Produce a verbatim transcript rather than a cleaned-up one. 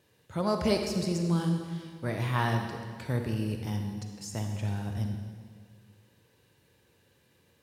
promo pics from season one where it had Kirby and Sandra and